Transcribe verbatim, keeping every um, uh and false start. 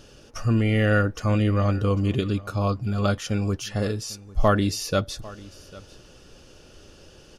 Premier Tony Rondo immediately called an election which his party subs-